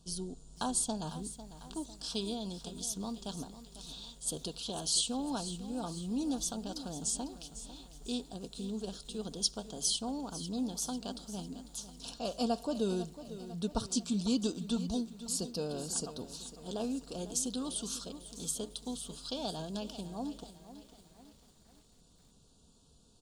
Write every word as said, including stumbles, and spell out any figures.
ou à Saint-Lary pour créer un établissement thermal. Cette création a eu lieu en mille neuf cent quatre-vingt-cinq et avec une ouverture d'exploitation en mille neuf cent quatre-vingt-huit. Elle a quoi de, de particulier, de, de bon, cette, cette eau? Elle a eu, elle, c'est de l'eau soufrée, et cette eau soufrée, elle a un agrément pour